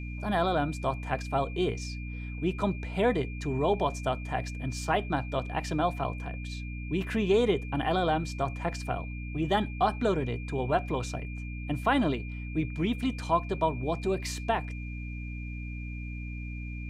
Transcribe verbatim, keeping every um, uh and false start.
than L L Ms.txt file is. We compared it to robots.txt and sitemap.xml file types. We created an L L Ms.txt file. We then uploaded it to a Webflow site. And finally, we briefly talked about what to expect.